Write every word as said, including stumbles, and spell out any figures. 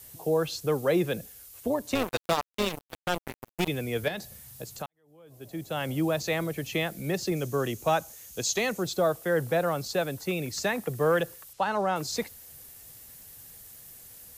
Of course, the Raven, fourteenth top team in the country competing in the event. That's Tiger Woods, the two-time U S amateur champ, missing the birdie putt. The Stanford star fared better on seventeen. He sank the bird. Final round six.